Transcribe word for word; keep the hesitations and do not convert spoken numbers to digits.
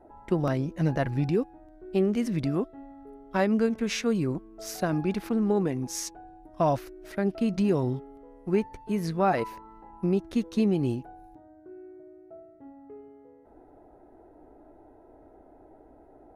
to my another video. In this video, I am going to show you some beautiful moments of Frankie De Jong with his wife Miki Kimini.